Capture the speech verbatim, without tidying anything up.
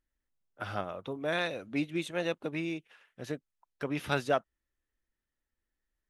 हाँ, तो मैं बीच बीच में जब कभी ऐसे कभी फंस जाता